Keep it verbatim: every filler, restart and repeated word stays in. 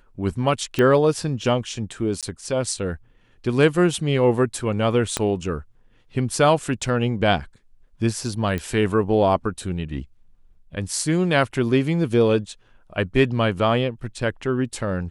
with much garrulous injunction to his successor, delivers me over to another soldier, himself returning back. This is my favorable opportunity. And soon after leaving the village, I bid my valiant protector return,